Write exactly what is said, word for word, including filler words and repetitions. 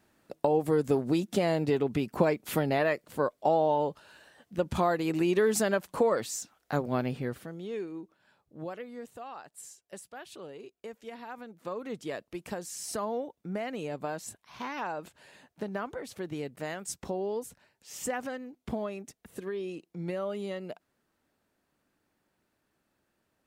Over the weekend, it'll be quite frenetic for all the party leaders. And of course, I want to hear from you. What are your thoughts, especially if you haven't voted yet? Because so many of us have. The numbers for the advance polls, seven point three million